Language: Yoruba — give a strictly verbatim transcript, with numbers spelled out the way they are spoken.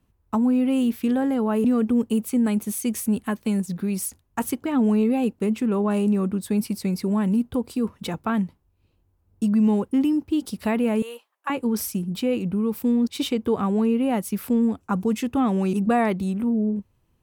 Àwọn eré ìfilọ́lẹ̀ wáyé ní ọdún eighteen ninety-six ní Athens, Greece, àti pé àwọn eré àìpẹ́ jùlọ wáyé ní ọdún twenty twenty-one ní Tokyo, Japan. Ìgbìmọ̀ Òlímpìkì Káríayé I O C jẹ́ ìdúró fún ṣíṣètò àwọn eré àti fún àbójútó àwọn ìgbáradì ìlú.